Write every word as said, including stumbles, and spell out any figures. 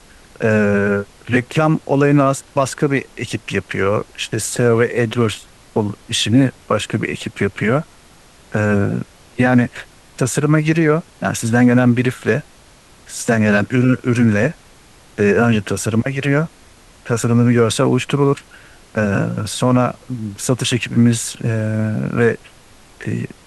Ee, reklam olayını başka bir ekip yapıyor. İşte S E O ve AdWords işini başka bir ekip yapıyor. Ee, yani tasarıma giriyor. Yani sizden gelen briefle, sizden gelen ürün, ürünle e, önce tasarıma giriyor. Tasarımını bir görsel oluşturulur. Ee, sonra satış ekibimiz e, ve e,